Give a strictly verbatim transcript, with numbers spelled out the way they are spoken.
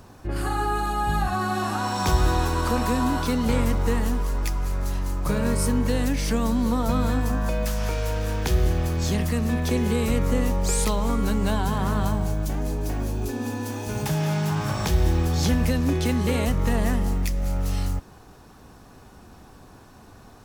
Ko'rgim keladi, ko'zimni shumib, yergim keladi so'ningga, yengim keladi.